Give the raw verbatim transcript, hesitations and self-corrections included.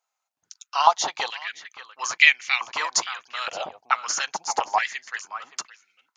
Archer Gilligan was again found guilty of murder and was sentenced to life imprisonment.